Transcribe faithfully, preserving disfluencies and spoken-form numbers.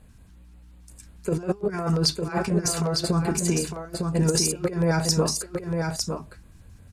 The level ground was black and as far as one could see, and it was still giving off smoke.